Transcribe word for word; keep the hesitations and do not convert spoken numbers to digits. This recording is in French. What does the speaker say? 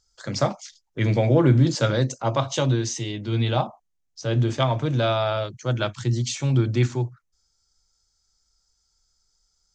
comme ça. Et donc, en gros, le but, ça va être, à partir de ces données-là, ça va être de faire un peu de la, tu vois, de la prédiction de défaut.